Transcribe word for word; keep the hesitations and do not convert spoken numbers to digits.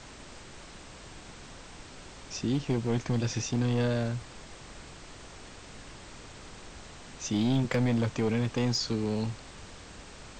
Sí, que por último el asesino ya... Sí, en cambio los tiburones están en su...